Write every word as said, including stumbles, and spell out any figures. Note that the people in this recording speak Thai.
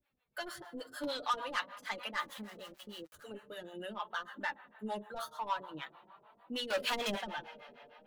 ก็คือ คือออยไม่อยากใช้กระดาษแค่นั้นเองพี่ คือมันเปลือง นึกออกเปล่า? แบบงบละคร อย่างเงี้ย มีอยู่แค่นี้ แต่แบบ